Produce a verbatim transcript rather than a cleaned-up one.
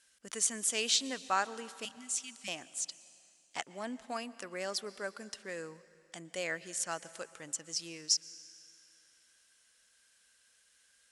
With a sensation of bodily faintness he advanced. At one point the rails were broken through, and there he saw the footprints of his ewes.